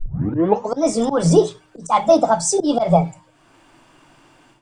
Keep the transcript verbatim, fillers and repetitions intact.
Mqebbel azemmur zik, yetɛedda-d ɣef sin n yiberdan.